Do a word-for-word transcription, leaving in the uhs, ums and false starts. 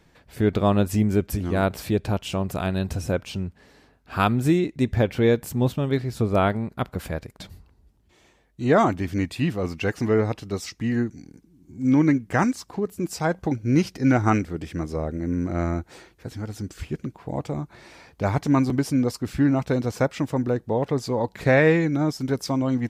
für dreihundertsiebenundsiebzig ja. Yards, vier Touchdowns, eine Interception. Haben sie die Patriots, muss man wirklich so sagen, abgefertigt? Ja, definitiv. Also Jacksonville hatte das Spiel nur einen ganz kurzen Zeitpunkt nicht in der Hand, würde ich mal sagen. Im, äh, ich weiß nicht, war das im vierten Quarter? Da hatte man so ein bisschen das Gefühl nach der Interception von Blake Bortles, so okay, ne, es sind jetzt zwar noch irgendwie